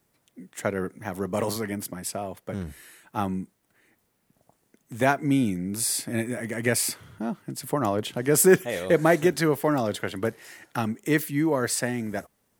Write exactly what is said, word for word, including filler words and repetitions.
try to have rebuttals against myself. But mm. um, that means, and I, I guess, well, it's a foreknowledge. I guess it, it might get to a foreknowledge question. But um, if you are saying that